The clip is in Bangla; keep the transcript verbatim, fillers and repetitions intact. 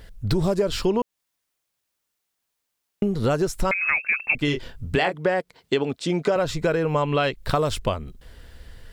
দু হাজার ষোলো রাজস্থান ব্ল্যাক ব্যাক এবং চিঙ্কারা শিকারের মামলায় খালাস পান।